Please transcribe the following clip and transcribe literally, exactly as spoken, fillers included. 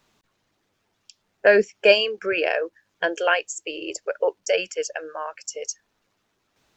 Both Game Brio and Lightspeed were updated and marketed.